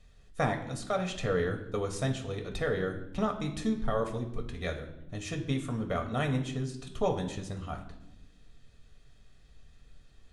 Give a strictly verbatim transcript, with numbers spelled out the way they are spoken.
Fact: a Scottish Terrier, though essentially a terrier, cannot be too powerfully put together, and should be from about nine inches to twelve inches in height.